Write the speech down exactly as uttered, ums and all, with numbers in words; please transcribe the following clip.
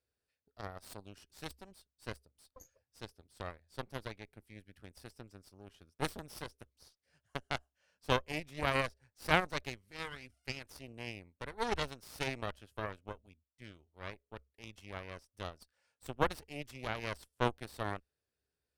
uh, solution systems systems systems. Sorry, sometimes I get confused between systems and solutions. This one's systems. So A G I S sounds like a very fancy name, but it really doesn't say much as far as what we do, right? What A G I S does. So what does A G I S focus on?